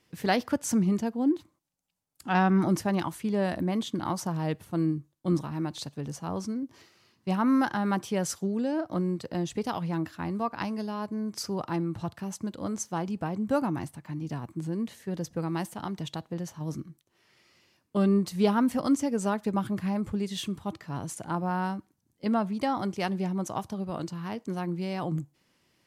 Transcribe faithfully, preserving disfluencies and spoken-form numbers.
Vielleicht kurz zum Hintergrund. Ähm, uns hören ja auch viele Menschen außerhalb von unserer Heimatstadt Wildeshausen. Wir haben äh, Matthias Ruhle und äh, später auch Jan Kreinborg eingeladen zu einem Podcast mit uns, weil die beiden Bürgermeisterkandidaten sind für das Bürgermeisteramt der Stadt Wildeshausen. Und wir haben für uns ja gesagt, wir machen keinen politischen Podcast, aber immer wieder, und Liane, wir haben uns oft darüber unterhalten, sagen wir ja, um